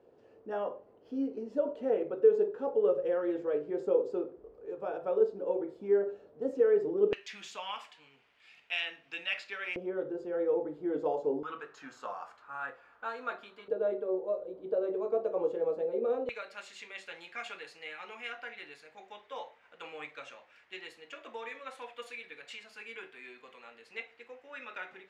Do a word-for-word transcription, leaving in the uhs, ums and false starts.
Now, he, he's okay, but there's a couple of areas right here. So, so if I, if I listen over here, this area is a little bit too soft. And the next area here, this area over here is also a little bit too soft. はい。あ、今聞いていただいて、いただいて分かったかもしれませんが、今アンディが指し示したに箇所ですね、あの辺あたりでですね、ここと、あともういっ箇所。でですね、ちょっとボリュームがソフトすぎるというか小さすぎるということなんですね。で、ここを今から繰り返